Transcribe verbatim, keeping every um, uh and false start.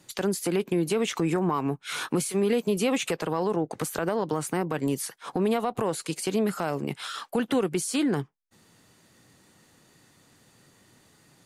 четырнадцатилетнюю девочку, ее маму. восьмилетней девочке оторвало руку, пострадала областная больница. У меня вопрос к Екатерине Михайловне. Культура бессильна?